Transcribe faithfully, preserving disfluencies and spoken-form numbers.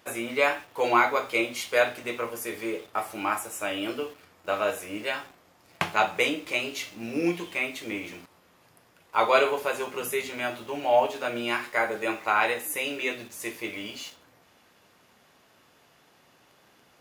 Vasilha com água quente, espero que dê pra você ver a fumaça saindo da vasilha. Tá bem quente, muito quente mesmo. Agora eu vou fazer o procedimento do molde da minha arcada dentária, sem medo de ser feliz.